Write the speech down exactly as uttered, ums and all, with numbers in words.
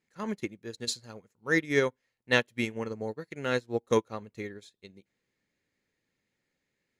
commentating business and how it went from radio now to being one of the more recognizable co-commentators in the